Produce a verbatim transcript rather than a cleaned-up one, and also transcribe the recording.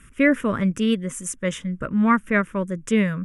Fearful indeed the suspicion, but more fearful the doom,